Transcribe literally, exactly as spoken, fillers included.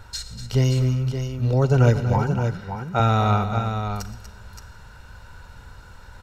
game, game more than I've won. I've won. Um, um,